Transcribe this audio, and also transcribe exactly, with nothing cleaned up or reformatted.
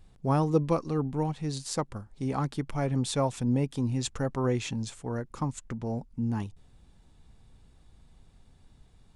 While the butler brought his supper, he occupied himself in making his preparations for a comfortable night.